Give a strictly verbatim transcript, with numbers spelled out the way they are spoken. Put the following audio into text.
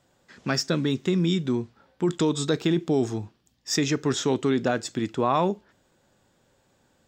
mas também temido por todos daquele povo, seja por sua autoridade espiritual,